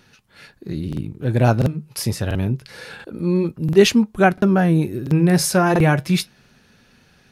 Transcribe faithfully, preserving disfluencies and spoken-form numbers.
e agrada-me, sinceramente. Deixa-me pegar também nessa área artística